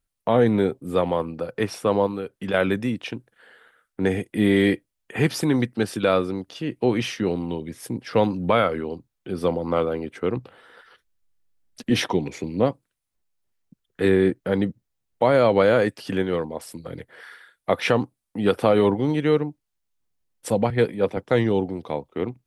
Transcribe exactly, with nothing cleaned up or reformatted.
aynı zamanda eş zamanlı ilerlediği için hani e, hepsinin bitmesi lazım ki o iş yoğunluğu bitsin. Şu an bayağı yoğun e, zamanlardan geçiyorum iş konusunda. E, hani bayağı bayağı etkileniyorum aslında hani. Akşam yatağa yorgun giriyorum. Sabah ya- yataktan yorgun kalkıyorum.